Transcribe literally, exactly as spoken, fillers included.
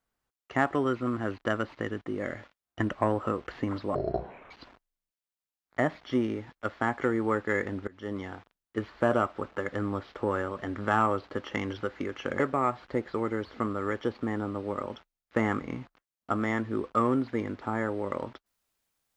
Capitalism has devastated the earth, and all hope seems lost. S G, a factory worker in Virginia, is fed up with their endless toil and vows to change the future. Their boss takes orders from the richest man in the world, Fami, a man who owns the entire world.